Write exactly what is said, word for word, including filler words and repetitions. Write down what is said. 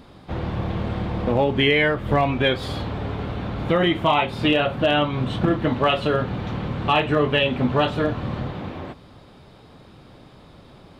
to hold the air from this thirty-five C F M screw compressor, hydro vane compressor.